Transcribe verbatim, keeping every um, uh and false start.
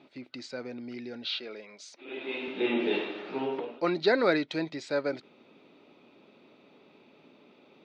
fifty-seven million shillings. On January twenty-seventh,